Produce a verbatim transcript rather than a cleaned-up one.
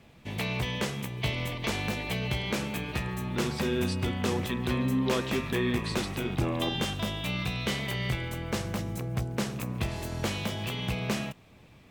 Little sister, don't you do what your big sister done.